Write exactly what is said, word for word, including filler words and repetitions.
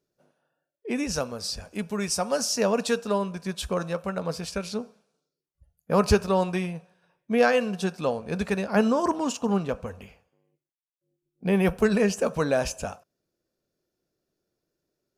ఇది సమస్య. ఇప్పుడు ఈ సమస్య ఎవరి చేతిలో ఉంది తీర్చుకోవడం చెప్పండి అమ్మ సిస్టర్స్? ఎవరి చేతిలో ఉంది? మీ ఆయన చేతిలో ఉంది. ఎందుకని? ఆయన నోరు మూసుకుని చెప్పండి, నేను ఎప్పుడు లేస్తే అప్పుడు లేస్తా.